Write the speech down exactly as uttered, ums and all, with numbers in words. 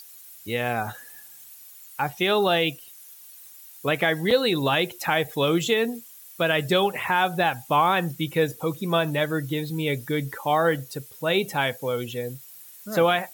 Yeah. I feel like, like I really like Typhlosion, but I don't have that bond because Pokemon never gives me a good card to play Typhlosion. Right. So I,